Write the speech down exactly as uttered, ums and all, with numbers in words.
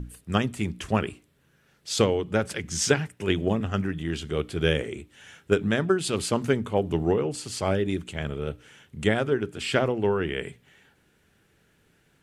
nineteen twenty. So that's exactly one hundred years ago today that members of something called the Royal Society of Canada gathered at the Chateau Laurier.